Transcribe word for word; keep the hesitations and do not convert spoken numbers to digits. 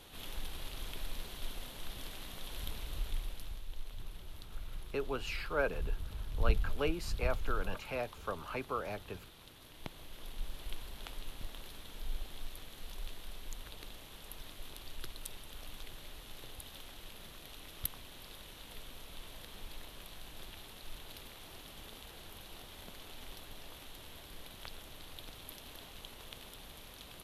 It was shredded, like lace after an attack from hyperactive.